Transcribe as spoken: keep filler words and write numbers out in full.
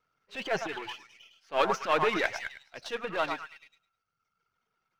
چه کسی باشید؟ سوال ساده ای است. از چه بدانید؟